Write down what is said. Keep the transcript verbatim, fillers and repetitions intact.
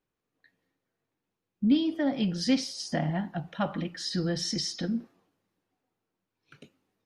Neither exists there a public sewer system.